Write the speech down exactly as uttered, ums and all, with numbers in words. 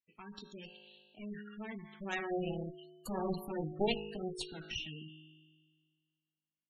architect and hard wiring called for brick construction.